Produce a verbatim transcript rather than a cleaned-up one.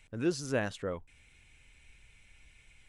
And this is Astro.